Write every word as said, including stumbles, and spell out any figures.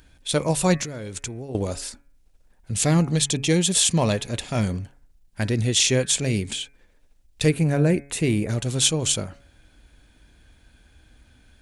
So off I drove to Walworth, and found Mister Joseph Smollett at home, and in his shirt sleeves, taking a late tea out of a saucer.